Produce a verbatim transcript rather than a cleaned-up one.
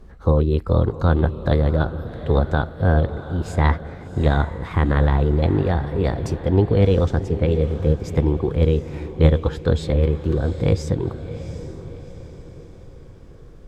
H J K:n kannattaja ja tuota, ö, isä ja hämäläinen ja, ja sitten niin kuin eri osat siitä identiteetistä niin kuin eri verkostoissa ja eri tilanteissa niin kuin